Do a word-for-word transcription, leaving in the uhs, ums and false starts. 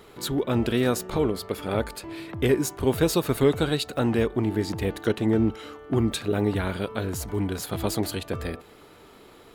zu Andreas Paulus befragt. Er ist Professor für Völkerrecht an der Universität Göttingen und lange Jahre als Bundesverfassungsrichter tätig.